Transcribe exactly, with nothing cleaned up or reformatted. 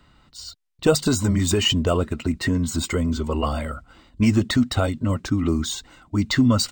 Just as the musician delicately tunes the strings of a lyre, neither too tight nor too loose, we too must